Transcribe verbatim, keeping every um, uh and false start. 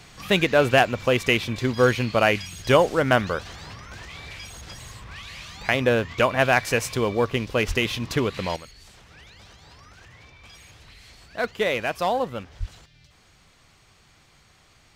think it does that in the PlayStation two version, but I don't remember. Kinda don't have access to a working PlayStation two at the moment. Okay, that's all of them.